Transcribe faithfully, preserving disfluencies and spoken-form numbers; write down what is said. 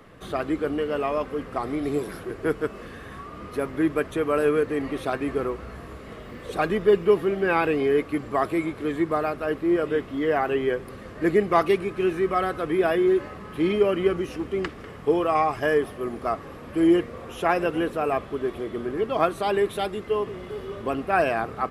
शादी करने के अलावा कोई काम ही नहीं है। जब भी बच्चे बड़े हुए तो इनकी शादी करो। शादी पे एक दो फिल्में आ रही हैं, एक बाकी की क्रेजी बारात आई थी, अब एक ये आ रही है। लेकिन बाकी की क्रेजी बारात अभी आई थी और ये अभी शूटिंग हो रहा है इस फिल्म का, तो ये शायद अगले साल आपको देखने को मिलेगा। तो हर साल एक शादी तो बनता है यार।